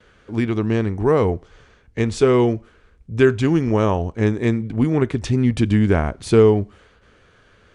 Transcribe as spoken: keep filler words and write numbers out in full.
lead other men and grow. And so they're doing well, and, and we want to continue to do that. So